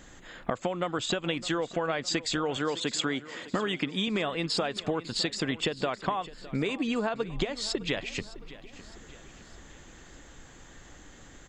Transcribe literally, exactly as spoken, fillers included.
Our phone number is seven eight zero, four nine six, zero zero six three. Remember, you can email inside sports at six thirty ched dot com. Maybe you have a guest suggestion.